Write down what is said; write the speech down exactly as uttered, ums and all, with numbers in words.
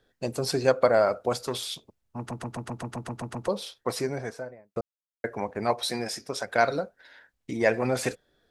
Entonces ya para puestos, pum, pum, pum, pum, pum, pum, pum, pum, pum, pum, pues pues sí es necesaria. Entonces como que no, pues sí necesito sacarla y algunas